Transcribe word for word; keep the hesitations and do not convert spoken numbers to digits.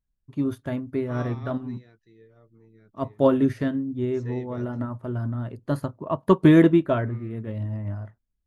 कि उस टाइम पे यार हाँ, अब एकदम नहीं आती है, अब नहीं आती अब है। पॉल्यूशन ये वो सही वाला बात है। ना फलाना इतना सब, अब तो पेड़ भी काट दिए गए हैं यार।